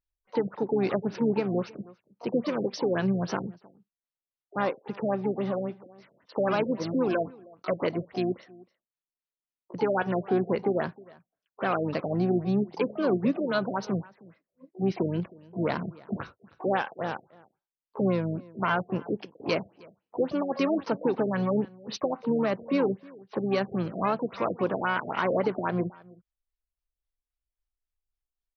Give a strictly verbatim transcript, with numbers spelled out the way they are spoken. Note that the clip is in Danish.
Den skulle ryge, altså flyve igennem luften. Det kan simpelthen ikke se, hvordan den hænger sammen. Nej, det kan jeg virkelig heller ikke. Så jeg var ikke i tvivl om, at da det skete. Det var den her følelse af det der. Der var en, der gerne lige ville vise. Ikke noget hyggeligt noget, bare sådan, vi findes. Ja. Ja, ja. Øhm, meget sådan, ikke, ja. Det var sådan meget demonstrativt på en eller anden måde. Jeg står nu med et tvivl, fordi jeg sådan, åh, det tror jeg på, det var, ej, er det bare mit.